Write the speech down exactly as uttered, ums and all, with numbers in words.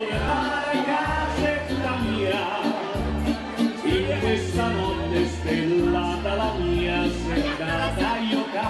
Casetta mia, e questa notte stellata la mia serata io